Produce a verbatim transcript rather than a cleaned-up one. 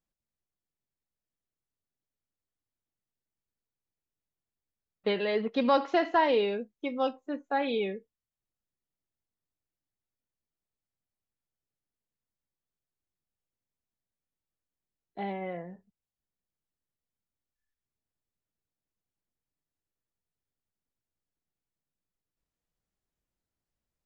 Beleza, que bom que você saiu. Que bom que você saiu. É,